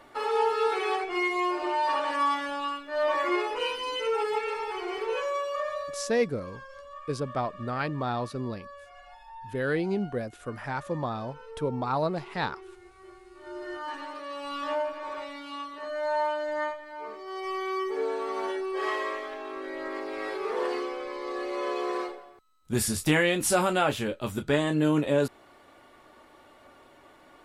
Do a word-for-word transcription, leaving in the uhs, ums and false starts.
Sago is about nine miles in length, varying in breadth from half a mile to a mile and a half. This is Darian Sahanaja of the band known as